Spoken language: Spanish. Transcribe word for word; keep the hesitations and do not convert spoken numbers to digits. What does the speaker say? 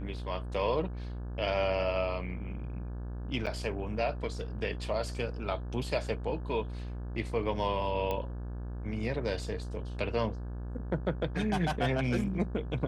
mismo actor. Um, y la segunda, pues de hecho es que la puse hace poco y fue como, mierda es esto, perdón. Em,